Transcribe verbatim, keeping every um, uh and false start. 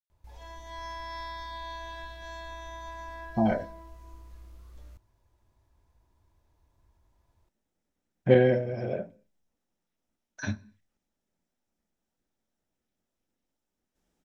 はい。え